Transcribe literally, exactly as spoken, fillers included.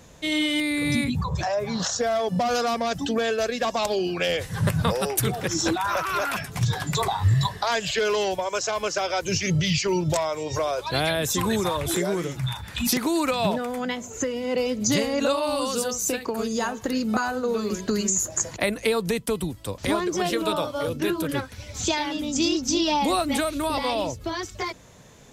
È il ballo della mattunella Rita Pavone. Oh. Angelo, ma mi sa mi sa che tu sei il bicio urbano, frate. Eh, sicuro, sicuro. Sicuro. Non essere geloso se con gli altri ballo il twist. E, e ho detto tutto. E ho, ho, ho, ho detto tutto. Siamo i G G F. Buongiorno uomo.